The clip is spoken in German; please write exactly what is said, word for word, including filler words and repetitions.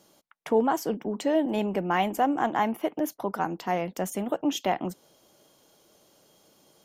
Thomas und Ute nehmen gemeinsam an einem Fitnessprogramm teil, das den Rücken stärken soll.